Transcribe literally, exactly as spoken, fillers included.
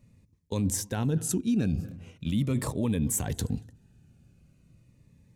Und damit zu Ihnen, liebe Kronenzeitung.